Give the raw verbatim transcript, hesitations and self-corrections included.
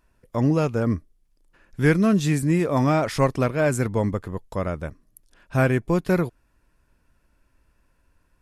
Аңладым. Вернон Жизни аңа шортларга әзер бомба кебек карады. Harry Potter